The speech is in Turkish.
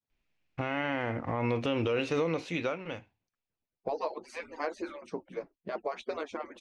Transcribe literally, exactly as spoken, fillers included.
He, anladım. Dördüncü sezon nasıl, güzel mi? Valla o dizinin her sezonu çok güzel. Ya baştan aşağı